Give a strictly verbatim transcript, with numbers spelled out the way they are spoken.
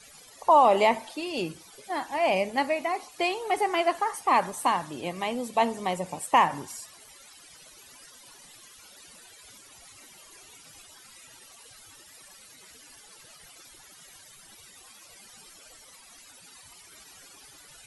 Olha, aqui, na- é, na verdade tem, mas é mais afastado, sabe? É mais os bairros mais afastados.